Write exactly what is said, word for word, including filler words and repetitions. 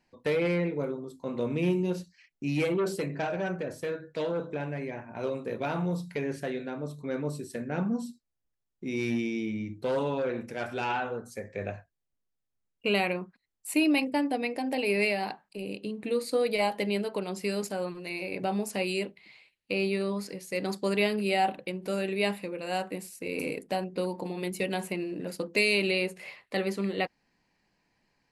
hotel o algunos condominios y ellos se encargan de hacer todo el plan allá, a dónde vamos, qué desayunamos, comemos y cenamos y todo el traslado, etcétera. Claro. Sí, me encanta, me encanta la idea. Eh, incluso ya teniendo conocidos a donde vamos a ir, ellos este, nos podrían guiar en todo el viaje, ¿verdad? Este, tanto como mencionas en los hoteles, tal vez un- la